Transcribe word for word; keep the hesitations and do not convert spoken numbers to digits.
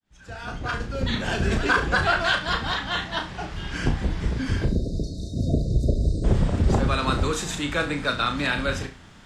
మన దోషి శ్రీకాంత్ ఇంకా దామ్య యానివర్సరీ